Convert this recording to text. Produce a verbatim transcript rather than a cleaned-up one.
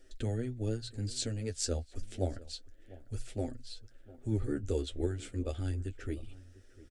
story was concerning itself with Florence, with Florence, who heard those words from behind the tree.